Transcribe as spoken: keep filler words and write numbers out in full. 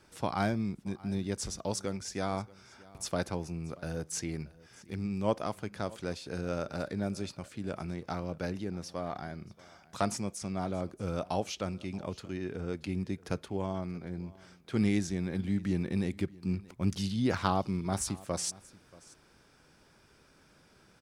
vor allem ne, jetzt das Ausgangsjahr zweitausendzehn. In Nordafrika, vielleicht äh, erinnern sich noch viele an die Arabellien, das war ein transnationaler äh, Aufstand gegen, Autori- äh, gegen Diktatoren in Tunesien, in Libyen, in Ägypten, und die haben massiv was